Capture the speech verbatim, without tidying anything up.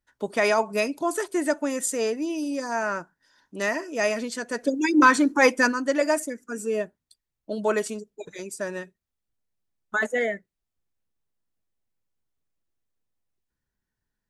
Porque aí alguém com certeza ia conhecer ele e ia, né? E aí a gente até tem uma imagem para ir até na delegacia fazer um boletim de ocorrência, né? Mas é,